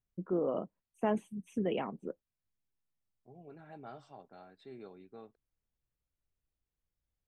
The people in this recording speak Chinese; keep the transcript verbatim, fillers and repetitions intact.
个三四次的样子。哦，那还蛮好的，这有一个